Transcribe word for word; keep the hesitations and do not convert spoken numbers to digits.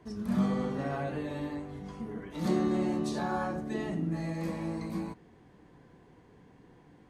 Know that in your image I've been made.